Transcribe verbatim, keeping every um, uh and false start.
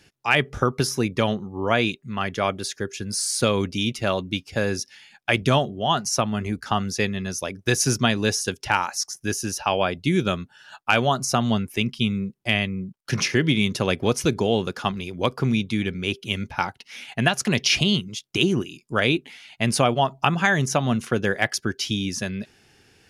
I purposely don't write my job descriptions so detailed because I don't want someone who comes in and is like, this is my list of tasks. This is how I do them. I want someone thinking and contributing to like, what's the goal of the company? What can we do to make impact? And that's going to change daily, right? And so I want, I'm hiring someone for their expertise and